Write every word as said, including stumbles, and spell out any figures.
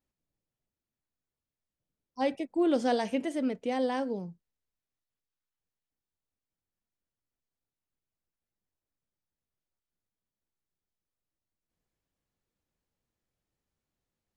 Ay, qué cool. O sea, la gente se metía al lago.